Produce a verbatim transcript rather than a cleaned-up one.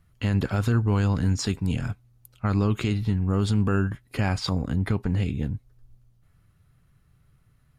and other royal insignia are located in Rosenborg Castle in Copenhagen.